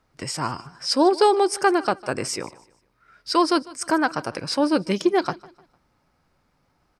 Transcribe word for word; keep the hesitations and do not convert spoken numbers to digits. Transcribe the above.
てさ、想像もつかなかったですよ。想像つかなかったっていうか、想像できなかった。